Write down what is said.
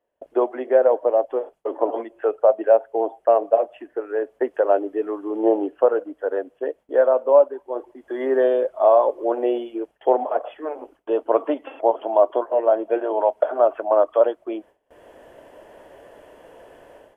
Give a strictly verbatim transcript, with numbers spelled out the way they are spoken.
de obligarea operatorilor economici să stabilească un standard și să-l respecte la nivelul Uniunii fără diferențe, iar a doua de constituire a unei formațiuni de protecție consumatorilor la nivel european asemănătoare cu